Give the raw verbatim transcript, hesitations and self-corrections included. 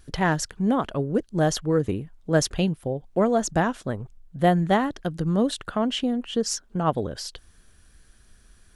a task not a whit less worthy, less painful, or less baffling than that of the most conscientious novelist.